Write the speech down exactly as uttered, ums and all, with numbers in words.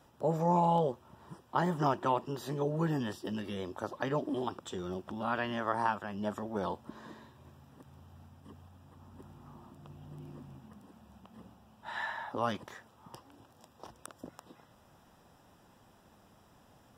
Overall, I have not gotten a single win in this in the game, because I don't want to, and I'm glad I never have, and I never will. Like...